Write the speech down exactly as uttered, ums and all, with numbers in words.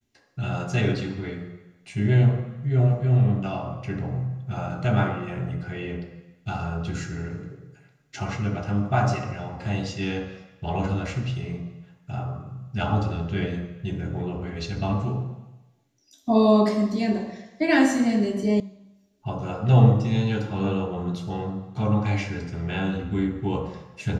呃，再有机会去运用运用运用到这种呃代码语言，你可以啊、呃就是尝试着把它们化简，然后看一些网络上的视频啊、然后可能对你的工作会有一些帮助。哦，肯定的，非常谢谢你的建议。好的，那我们今天就讨论了我们从高中开始怎么样一步一步选